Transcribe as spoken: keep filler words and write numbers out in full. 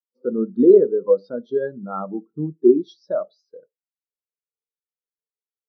Stanu dlěje we wosadźe nawuknu tež serbsce.